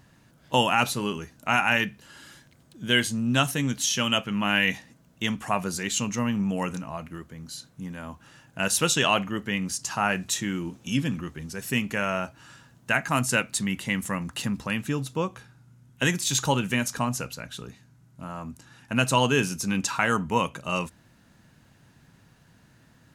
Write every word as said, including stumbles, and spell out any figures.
Oh, absolutely. I, I there's nothing that's shown up in my improvisational drumming more than odd groupings, you know, uh, especially odd groupings tied to even groupings. I think uh, that concept to me came from Kim Plainfield's book. I think it's just called Advanced Concepts, actually. Um, and that's all it is. It's an entire book of